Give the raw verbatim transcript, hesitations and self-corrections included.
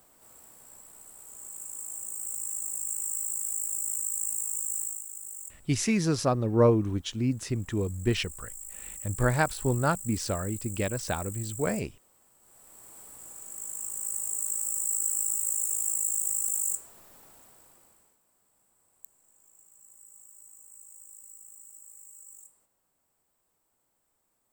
He sees us on the road which leads him to a bishopric, and perhaps will not be sorry to get us out of his way.